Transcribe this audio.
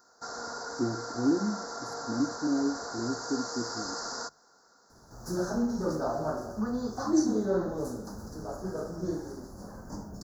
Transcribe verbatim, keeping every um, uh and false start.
Der Pollen ist manchmal leuchtend gefärbt.